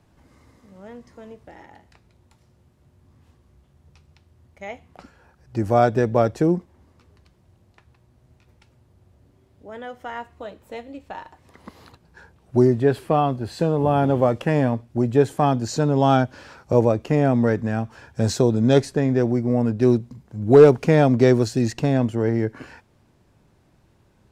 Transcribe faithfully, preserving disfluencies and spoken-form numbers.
one twenty-five. Okay. Divide that by two. one oh five point seven five. We just found the center line of our cam. We just found the center line of our cam right now. And so the next thing that we want to do, Webcam gave us these cams right here.